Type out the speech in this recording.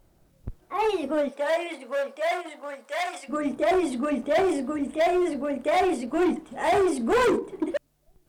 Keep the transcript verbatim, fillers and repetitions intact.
Esgult, esgult, esgult, esgult, esgult, esgult, esgult, esgult, esgult, esgult.